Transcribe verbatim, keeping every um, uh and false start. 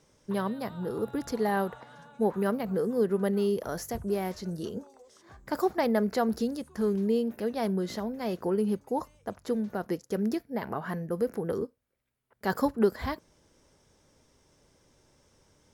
Nhóm nhạc nữ Pretty Loud, một nhóm nhạc nữ người Romania ở Serbia trình diễn. Ca khúc này nằm trong chiến dịch thường niên kéo dài mười sáu ngày của Liên Hiệp Quốc tập trung vào việc chấm dứt nạn bạo hành đối với phụ nữ. Ca khúc được hát